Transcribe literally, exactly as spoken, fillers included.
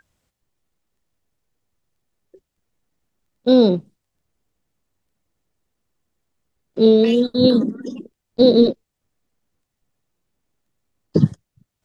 อืมอืมอืมอืม